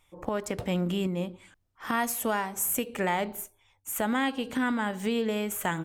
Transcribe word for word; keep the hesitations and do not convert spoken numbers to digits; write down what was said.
pote pengine, haswa cichlids, samaki kama vile sang